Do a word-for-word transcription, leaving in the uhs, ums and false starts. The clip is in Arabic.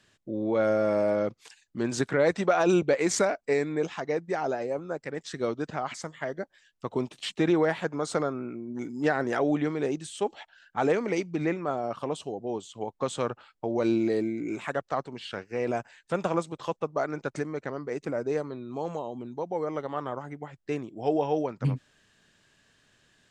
ومن ذكرياتي بقى البائسة ان الحاجات دي على ايامنا كانتش جودتها احسن حاجة. فكنت تشتري واحد مثلا يعني اول يوم العيد الصبح، على يوم العيد بالليل ما خلاص هو باظ، هو اتكسر، هو ال- ال- الحاجة بتاعته مش شغالة. فانت خلاص بتخطط بقى ان انت تلم كمان بقية العيدية من ماما او من بابا، ويلا يا جماعة انا هروح اجيب واحد تاني، وهو هو انت ما